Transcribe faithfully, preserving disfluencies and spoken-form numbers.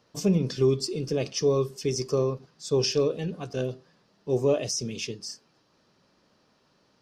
It often includes intellectual, physical, social and other overestimations.